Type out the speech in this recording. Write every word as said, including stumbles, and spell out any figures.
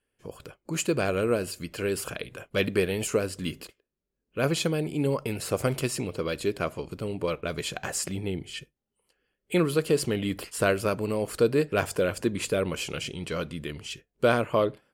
پختم. گوشت بره رو از ویترز خریدم ولی برنج رو از لیتل. روش من اینو انصافاً کسی متوجه تفاوتمون با روش اصلی نمیشه. این روزا که اسم لیتل سرزبون افتاده رفته رفته بیشتر ماشیناش اینجا دیده میشه. به هر حال